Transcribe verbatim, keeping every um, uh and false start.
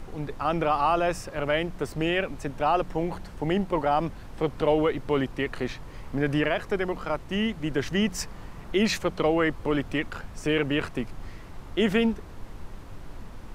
und anderer Anlässe erwähnt, dass mir ein zentraler Punkt von meinem Programm Vertrauen in die Politik ist. In einer direkten Demokratie wie der Schweiz ist Vertrauen in die Politik sehr wichtig. Ich finde,